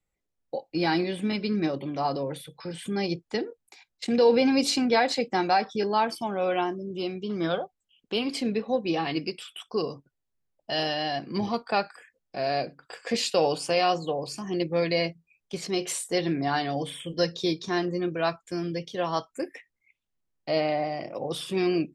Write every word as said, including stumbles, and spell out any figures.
O- Yani yüzme bilmiyordum daha doğrusu. Kursuna gittim. Şimdi o benim için gerçekten belki yıllar sonra öğrendim diye mi bilmiyorum. Benim için bir hobi yani bir tutku. Ee, muhakkak e, kış da olsa yaz da olsa hani böyle gitmek isterim yani o sudaki kendini bıraktığındaki rahatlık, e, o suyun